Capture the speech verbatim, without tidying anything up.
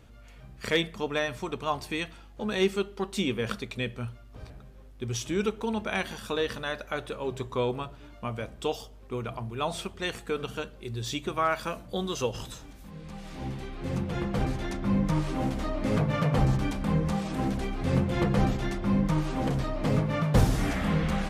Geen probleem voor de brandweer om even het portier weg te knippen. De bestuurder kon op eigen gelegenheid uit de auto komen, maar werd toch door de ambulanceverpleegkundige in de ziekenwagen onderzocht.